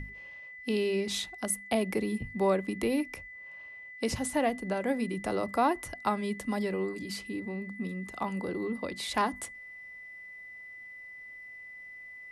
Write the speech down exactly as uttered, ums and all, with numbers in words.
és az egri borvidék, és ha szereted a rövid italokat, amit magyarul úgy is hívunk, mint angolul, hogy shot,